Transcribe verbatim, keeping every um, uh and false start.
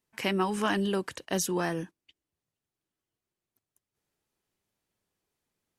came over and looked as well.